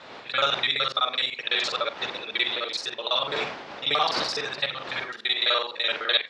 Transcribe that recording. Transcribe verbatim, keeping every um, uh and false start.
Another videos about me, you can do so by clicking the video you see below me. You can also see the Tampa Cougars video and predict